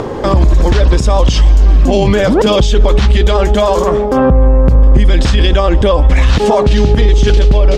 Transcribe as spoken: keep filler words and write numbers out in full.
On rap des sages, oh merde, je sais pas qui qui est dans le tort. Ils veulent tirer dans le top. Fuck you bitch, j'étais pas là.